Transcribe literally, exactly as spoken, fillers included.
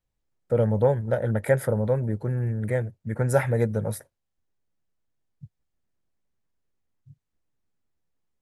في رمضان؟ لا، المكان في رمضان بيكون جامد، بيكون زحمة جدا أصلا.